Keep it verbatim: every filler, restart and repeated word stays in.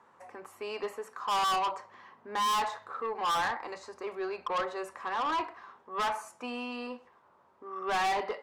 You can see this is called Maj Kumar, and it's just a really gorgeous kind of like rusty red